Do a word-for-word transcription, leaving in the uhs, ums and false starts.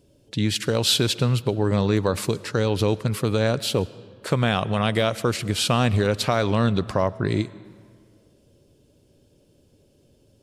to use trail systems, but we're going to leave our foot trails open for that. So come out. When I got first assigned here, that's how I learned the property.